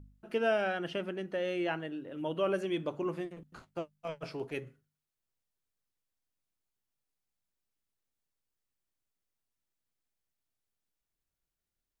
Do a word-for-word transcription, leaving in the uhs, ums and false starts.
كده انا شايف ان انت ايه يعني الموضوع لازم يبقى كله فيه نقاش وكده.